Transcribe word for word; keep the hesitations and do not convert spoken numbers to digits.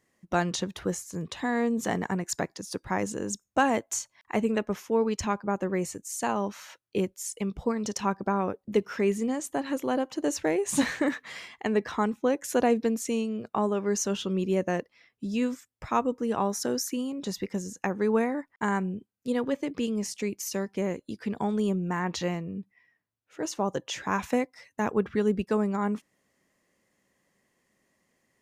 bunch of twists and turns and unexpected surprises. But I think that before we talk about the race itself, it's important to talk about the craziness that has led up to this race and the conflicts that I've been seeing all over social media that you've probably also seen just because it's everywhere. Um, you know, with it being a street circuit, you can only imagine, first of all, the traffic that would really be going on.